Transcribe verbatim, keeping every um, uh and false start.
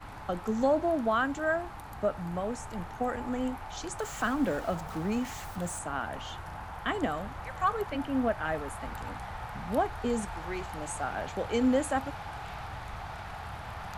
A global wanderer, but most importantly, she's the founder of Grief Massage. I know, you're probably thinking what I was thinking. What is Grief Massage? Well, in this episode,